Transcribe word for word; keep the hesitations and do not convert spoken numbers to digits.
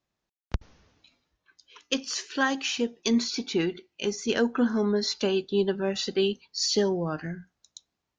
Its flagship institute is the Oklahoma State University-Stillwater.